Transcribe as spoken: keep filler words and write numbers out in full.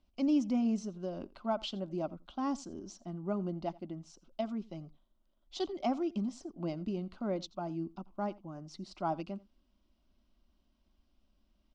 In these days of the corruption of the upper classes and Roman decadence of everything, shouldn't every innocent whim be encouraged by you upright ones who strive against